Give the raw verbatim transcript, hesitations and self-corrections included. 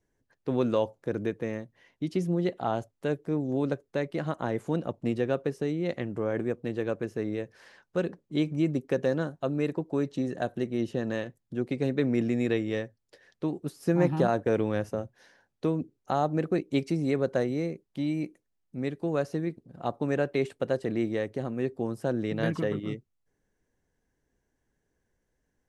तो वो लॉक कर देते हैं। ये चीज़ मुझे आज तक वो लगता है कि हाँ, आईफोन अपनी जगह पे सही है, एंड्रॉयड भी अपनी जगह पे सही है। पर एक ये दिक्कत है ना, अब मेरे को कोई चीज़ एप्लीकेशन है जो कि कहीं पे मिल ही नहीं रही है, तो उससे मैं हम्म। क्या करूं ऐसा। तो आप मेरे को एक चीज़ ये बताइए कि मेरे को वैसे भी, आपको मेरा टेस्ट पता चल ही गया है कि हाँ मुझे कौन सा लेना बिल्कुल बिल्कुल। चाहिए।